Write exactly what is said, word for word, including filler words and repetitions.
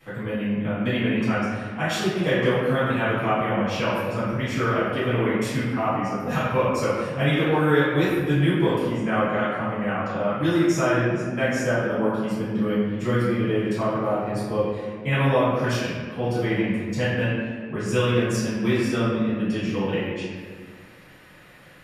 recommending uh, many, many times. I actually think I don't currently have a copy on my shelf because I'm pretty sure I've given away two copies of that book. So I need to order it with the new book he's now got coming out. Uh, really excited. It's the next step in the work he's been doing. He joins me today to talk about his book, Analog Christian, Cultivating Contentment, Resilience, and Wisdom in the Digital Age.